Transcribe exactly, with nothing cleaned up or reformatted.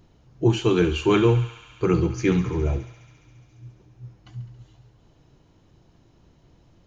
Uso del suelo, producción rural.